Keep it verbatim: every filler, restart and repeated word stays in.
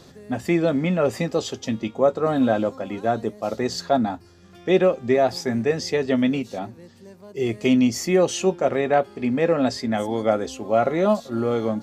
nacido en mil novecientos ochenta y cuatro en la localidad de Pardes Janah, pero de ascendencia yemenita, eh, que inició su carrera primero en la sinagoga de su barrio, luego en